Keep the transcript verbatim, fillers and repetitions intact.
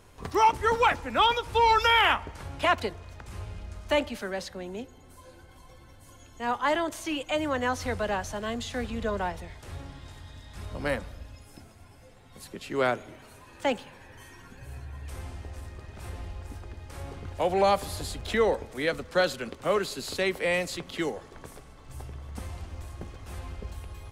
Drop your weapon on the floor now! Captain, thank you for rescuing me. Now, I don't see anyone else here but us, and I'm sure you don't either. Oh, ma'am. Let's get you out of here. Thank you. Oval Office is secure. We have the President. POTUS is safe and secure.